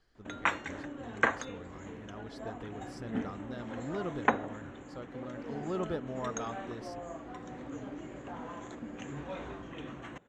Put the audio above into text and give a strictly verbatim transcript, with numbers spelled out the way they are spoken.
the storyline, and I wish that they would have centered on them a little bit more, so I can learn a little bit more about this